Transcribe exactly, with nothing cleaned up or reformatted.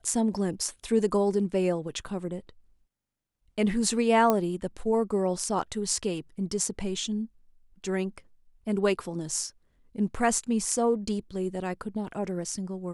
some glimpse through the golden veil which covered it, and whose reality the poor girl sought to escape in dissipation, drink, and wakefulness, impressed me so deeply that I could not utter a single word.